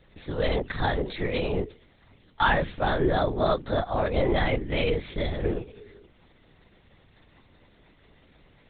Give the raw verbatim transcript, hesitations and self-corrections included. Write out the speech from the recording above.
Swiss countries are from the local organization.